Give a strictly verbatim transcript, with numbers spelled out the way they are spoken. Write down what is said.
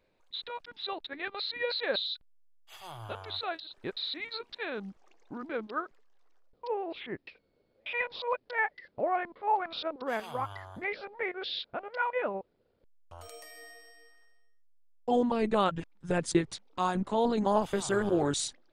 Stop insulting M C S S! And besides, it's season ten, remember? Bullshit. Cancel it back, or I'm calling Sunbrand Rock, Nathan Mavis, and Downhill. Oh my god, that's it. I'm calling Officer Horse.